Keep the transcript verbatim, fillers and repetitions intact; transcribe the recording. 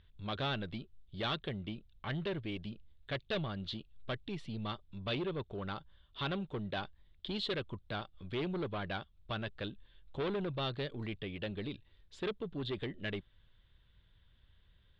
மகாநதி, யாகண்டி, அண்டர்வேதி, கட்டமாஞ்சி, பட்டிசீமா, பைரவகோனா, ஹனம்கொண்டா, கீசரகுட்டா, வேமுலவாடா, பனக்கல், கோலனுபாக உள்ளிட்ட இடங்களில் சிறப்பு பூஜைகள் நடை